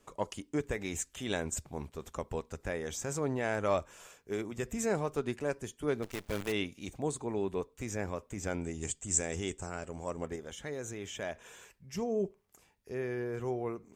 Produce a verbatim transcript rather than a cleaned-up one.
aki öt egész kilenc pontot kapott a teljes szezonjára. Ugye tizenhatodik lett, és tulajdonképpen végig itt mozgolódott, tizenhat, tizennégy és tizenhét a három harmadéves helyezése. Joe ról